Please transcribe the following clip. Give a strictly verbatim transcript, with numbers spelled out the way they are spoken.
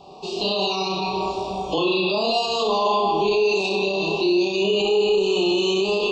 قل بلى